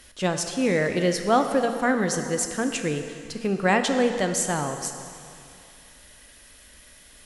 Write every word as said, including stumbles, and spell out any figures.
Just here it is well for the farmers of this country to congratulate themselves.